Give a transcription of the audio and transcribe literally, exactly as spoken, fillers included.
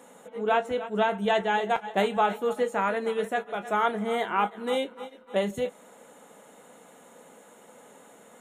पूरा से पूरा दिया जाएगा। कई वर्षों से सारे निवेशक परेशान हैं, आपने पैसे